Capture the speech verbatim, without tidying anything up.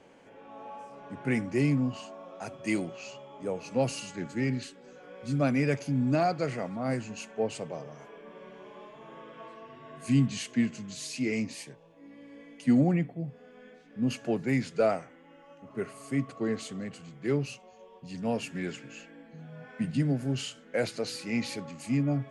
e prendei-nos a Deus e aos nossos deveres, de maneira que nada jamais nos possa abalar. Vinde, Espírito de ciência, que único nos podeis dar o perfeito conhecimento de Deus e de nós mesmos. Pedimos-vos esta ciência divina